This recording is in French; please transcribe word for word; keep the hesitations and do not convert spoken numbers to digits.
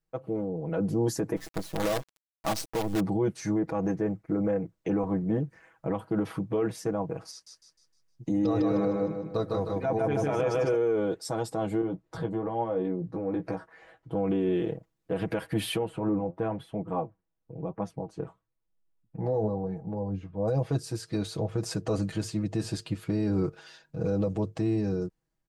qu'on on a d'où cette expression-là, un sport de brutes joué par des gentlemen et le rugby, alors que le football, c'est l'inverse. Et euh, D'accord, d'accord. après, ça reste, euh, ça reste un jeu très violent et dont les, per- dont les, les répercussions sur le long terme sont graves. On va pas se mentir. Moi, ouais, ouais, moi, ouais, je vois. Et en fait, c'est ce que, en fait, cette agressivité, c'est ce qui fait euh, euh, la beauté. euh,